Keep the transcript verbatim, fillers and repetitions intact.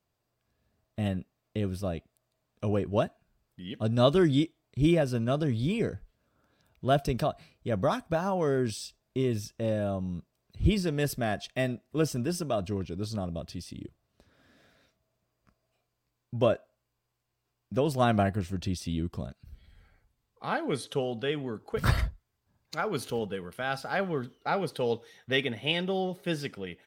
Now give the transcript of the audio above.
And it was like, oh, wait, what? Yep. Another year. He has another year left in college. Yeah, Brock Bowers is, um, he's a mismatch. And listen, this is about Georgia. This is not about T C U. But those linebackers for T C U, Clint. I was told they were quick. I was told they were fast. I were I was told they can handle physically